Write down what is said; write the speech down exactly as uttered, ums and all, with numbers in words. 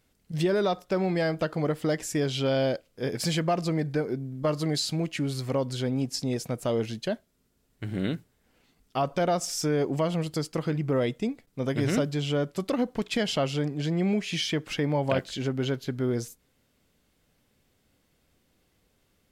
Wiele lat temu miałem taką refleksję, że w sensie bardzo mnie, bardzo mnie smucił zwrot, że nic nie jest na całe życie. Mhm. A teraz y, uważam, że to jest trochę liberating, na takiej mhm. zasadzie, że to trochę pociesza, że, że nie musisz się przejmować, tak. żeby rzeczy były... Z...